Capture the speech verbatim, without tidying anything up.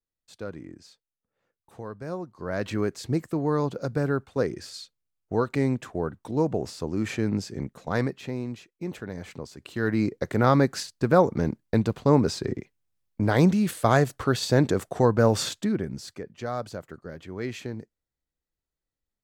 Studies. Korbel graduates make the world a better place, working toward global solutions in climate change, international security, economics, development, and diplomacy. ninety-five percent of Korbel students get jobs after graduation